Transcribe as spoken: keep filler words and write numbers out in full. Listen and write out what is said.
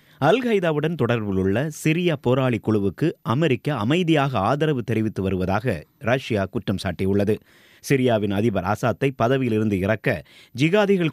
அல்-கய்தாவுடன் தொடர்பில் உள்ள சிரியா போராளி குழுவுக்கு அமெரிக்கா அமைதியாக ஆதரவு தெரிவித்து வருவதாக ரஷ்யா குற்றம் சாட்டியுள்ளது. சிரியாவின் அதிபர் அசாத்தை பதவியிலிருந்து இறக்க ஜிகாதிகள்